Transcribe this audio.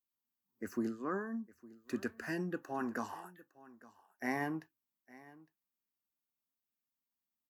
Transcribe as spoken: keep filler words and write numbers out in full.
if we learn to depend upon God and, and